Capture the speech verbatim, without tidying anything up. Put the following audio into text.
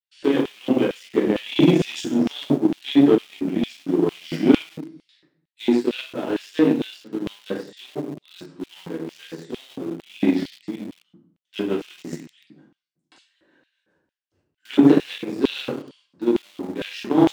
selon la psychanalyse, est souvent coupé dans l'hymnisme religieux, et cela paraissait une instrumentation, instrumentalisation illégitime de notre discipline. Le catalyseur de l'engagement